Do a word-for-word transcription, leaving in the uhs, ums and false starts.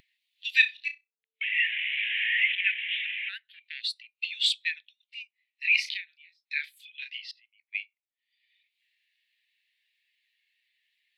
dove potete in agosto anche i posti più sperduti rischiano di essere affollatissimi qui.